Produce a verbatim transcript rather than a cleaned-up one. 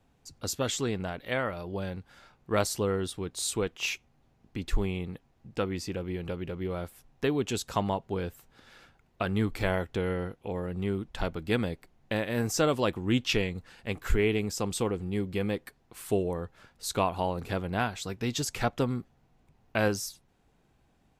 especially in that era when wrestlers would switch between W C W and W W F, they would just come up with a new character or a new type of gimmick. And instead of like reaching and creating some sort of new gimmick for Scott Hall and Kevin Nash, like they just kept them as